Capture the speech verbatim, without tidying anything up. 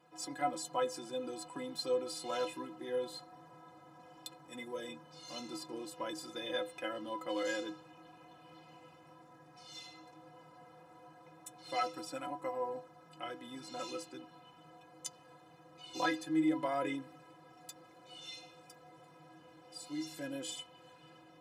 some kind of spices in those cream sodas slash root beers. Anyway, undisclosed spices, they have caramel color added. five percent alcohol, I B Us not listed. Light to medium body. Sweet finish.